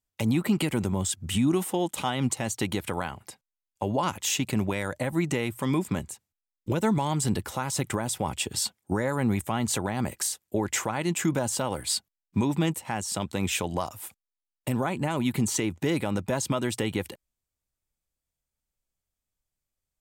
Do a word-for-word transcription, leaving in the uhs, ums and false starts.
And you can get her the most beautiful, time-tested gift around, a watch she can wear every day for movement. Whether mom's into classic dress watches, rare and refined ceramics, or tried-and-true bestsellers, Movement has something she'll love. And right now, you can save big on the best Mother's Day gift